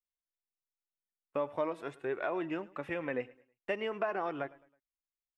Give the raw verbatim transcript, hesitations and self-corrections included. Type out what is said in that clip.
طب خلاص قشطة، يبقى أول يوم كافيه وملاهي. تاني يوم بقى أنا أقول لك.